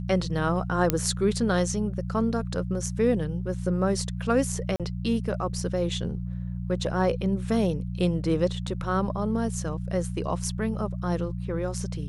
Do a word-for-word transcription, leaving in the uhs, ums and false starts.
and now I was scrutinizing the conduct of Miss Vernon with the most close and eager observation, which I in vain endeavoured to palm on myself as the offspring of idle curiosity.